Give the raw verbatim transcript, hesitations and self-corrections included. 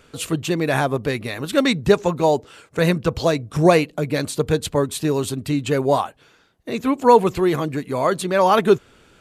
for Jimmy to have a big game. It's going to be difficult for him to play great against the Pittsburgh Steelers and T J Watt. And he threw for over three hundred yards. He made a lot of good